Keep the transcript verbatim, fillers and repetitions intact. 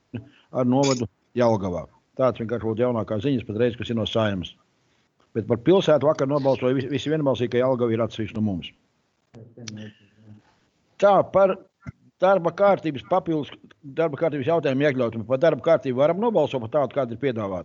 ar novadu Jelgavā. Tāds vienkārši būtu jaunākās ziņas patreiz, kas ir no Saeimas. Bet par pilsētu vakar nobalsoja visi, visi vienbalsīgi, ka Jelgava ir atsevišķi no mums. Tā, par darba kārtības papildus, darba kārtības jautājumu iekļaut. Par darba kārtību varam nobalsot par tādu, kāda ir piedāvāta.